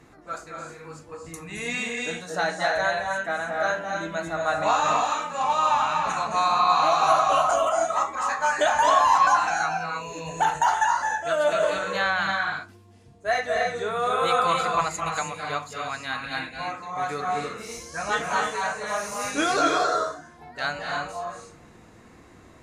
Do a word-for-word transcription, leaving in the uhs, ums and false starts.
Ini tentu saja kan sekarang kan di masa pandemi. Saya jujur. Di kursi panas ini kamu jawab semuanya dengan jujur. Jangan jangan